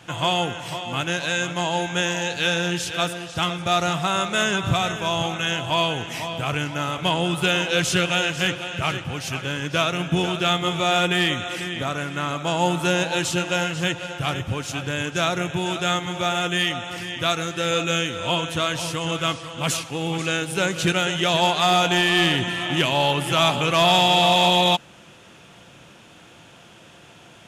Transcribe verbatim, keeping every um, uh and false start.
من امام عشق هستم بر همه پروانه ها، در نماز عشق در پشت در بودم ولی، در نماز عشق در پشت در بودم ولی، در دل آتش شدم مشغول ذکر یا علی یا زهرا.